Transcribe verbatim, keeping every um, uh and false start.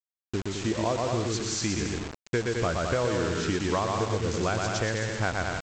She ought to have succeeded, since by failure she had robbed him of his last chance to have him.